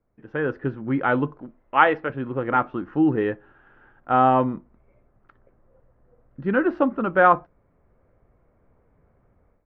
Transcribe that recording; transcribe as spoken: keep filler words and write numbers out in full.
to say this because we, I look, I especially look like an absolute fool here. Um, do you notice something about